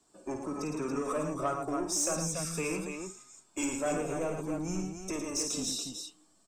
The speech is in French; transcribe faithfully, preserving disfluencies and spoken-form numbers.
aux côtés de Lorraine Bracco, Samy Frey et Valeria Bruni Tedeschi.